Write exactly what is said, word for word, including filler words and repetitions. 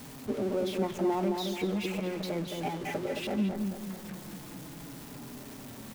English, mathematics, Jewish heritage, and tradition.